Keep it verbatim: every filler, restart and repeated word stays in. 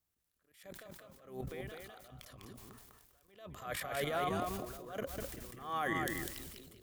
कृषकपर्वरूपेण आरब्धं तमिळभाषायां उळवर् तिरुनाळ्